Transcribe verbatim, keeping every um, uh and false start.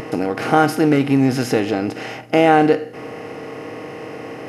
And they were constantly making these decisions. And